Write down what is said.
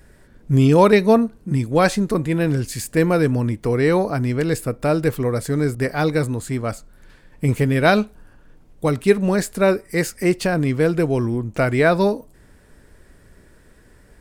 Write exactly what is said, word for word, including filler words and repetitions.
Ni Oregon ni Washington tienen el sistema de monitoreo a nivel estatal de floraciones de algas nocivas. En general, cualquier muestra es hecha a nivel de voluntariado